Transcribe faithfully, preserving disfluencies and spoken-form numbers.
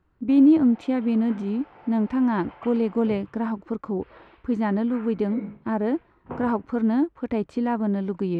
बेनि ओंथिया बेनो दि नोंथाङा गले गले ग्राहकफोरखौ फैजानो लुबैदों आरो ग्राहकफोरनो फोथायथि लाबोनो लुगैयो।